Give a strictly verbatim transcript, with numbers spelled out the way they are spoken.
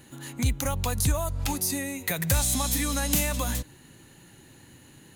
не пропадет путей. Когда смотрю на небо,